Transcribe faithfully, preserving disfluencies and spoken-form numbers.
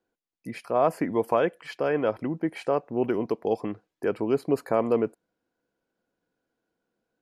Die Straße über Falkenstein nach Ludwigsstadt wurde unterbrochen, der Tourismus kam damit.